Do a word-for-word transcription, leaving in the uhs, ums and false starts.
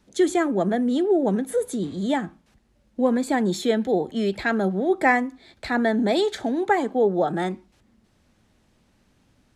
就像我们迷误我们自己一样。我们向你宣布，与他们无干，他们没崇拜过我们。